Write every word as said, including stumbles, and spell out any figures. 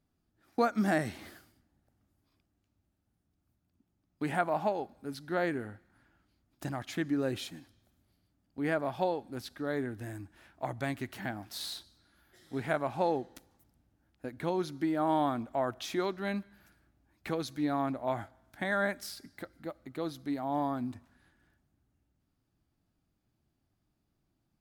what may. We have a hope that's greater than our tribulation. We have a hope that's greater than our bank accounts. We have a hope that goes beyond our children, goes beyond our parents, it goes beyond